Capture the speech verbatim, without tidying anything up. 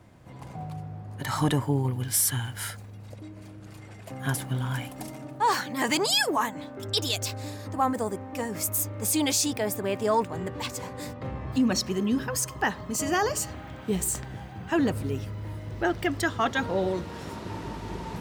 But Hodder Hall will serve. As will I. Oh, no, the new one! The idiot! The one with all the ghosts. The sooner she goes the way of the old one, the better. You must be the new housekeeper, Missus Alice? Yes. How lovely. Welcome to Hodder Hall.